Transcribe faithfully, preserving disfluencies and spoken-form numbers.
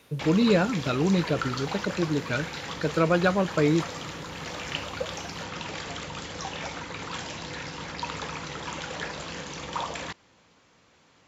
Componia de l'única biblioteca pública que treballava al país.